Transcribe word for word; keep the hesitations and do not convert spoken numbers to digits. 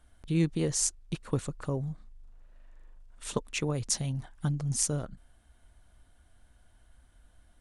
dubious, equivocal, fluctuating and uncertain.